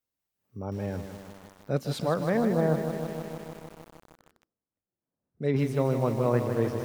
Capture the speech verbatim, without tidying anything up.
My man. That's a smart man there. Maybe he's the only one willing to raise his